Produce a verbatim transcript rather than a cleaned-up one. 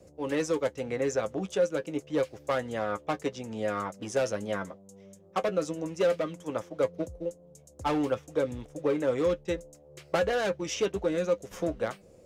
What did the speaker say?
unaweza ukatengeneza butchers, lakini pia kufanya packaging ya bidhaa za nyama. Hapa tunazungumzia labda mtu unafuga kuku au unafuga mfugo aina yoyote, badala ya kuishia tu kwenye kufuga,